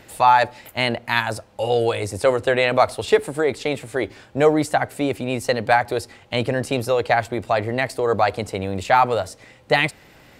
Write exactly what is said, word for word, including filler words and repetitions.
five. And as always, it's over thirty-nine bucks. We'll ship for free, exchange for free. No restock fee if you need to send it back to us. And you can earn Team Zilla cash to be applied to your next order by continuing to shop with us. Thanks.